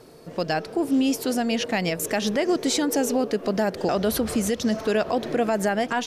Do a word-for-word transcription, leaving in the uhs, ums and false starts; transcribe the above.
Podatku w miejscu zamieszkania. Z każdego tysiąca złotych podatku od osób fizycznych, które odprowadzamy, aż